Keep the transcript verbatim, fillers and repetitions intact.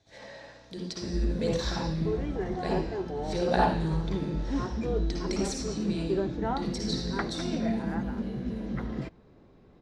de te mettre à nu, ouais, verbalement, de, de t'exprimer, de dire ce que tu es.